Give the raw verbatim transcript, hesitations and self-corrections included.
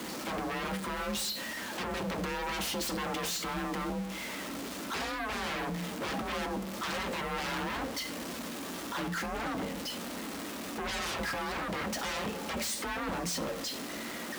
away force amid the bulrushes of understanding. I know that when I allow it, I create it. When I create it, I experience it.